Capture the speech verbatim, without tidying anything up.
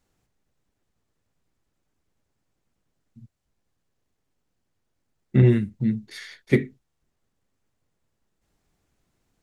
Uhum. Fi-